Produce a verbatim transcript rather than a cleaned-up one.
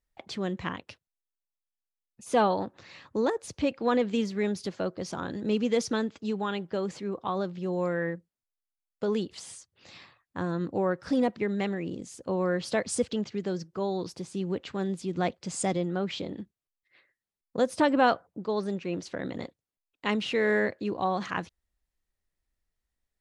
to unpack. So let's pick one of these rooms to focus on. Maybe this month you want to go through all of your beliefs, um, or clean up your memories, or start sifting through those goals to see which ones you'd like to set in motion. Let's talk about goals and dreams for a minute. I'm sure you all have